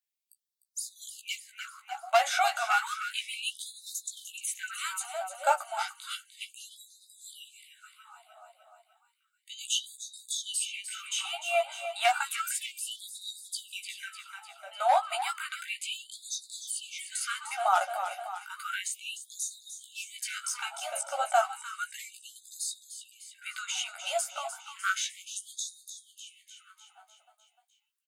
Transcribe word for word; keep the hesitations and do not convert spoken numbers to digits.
Большой говорун и великий, представляете, как мужики. Исключение, я хотел с ним сидеть, но он меня предупредил. Садби Марка, которая стоит с Хокинского торгового трейда, ведущий к месту нашей.